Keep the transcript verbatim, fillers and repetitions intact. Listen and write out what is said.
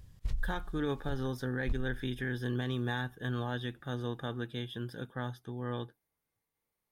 Kakudo puzzles are regular features in many math and logic puzzle publications across the world.